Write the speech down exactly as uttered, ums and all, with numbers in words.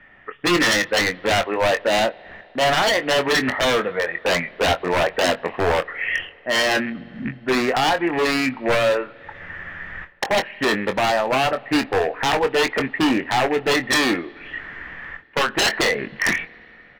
or seen anything exactly like that. Man, I had never even heard of anything exactly like that before. And the Ivy League was questioned by a lot of people. How would they compete? How would they do? For decades.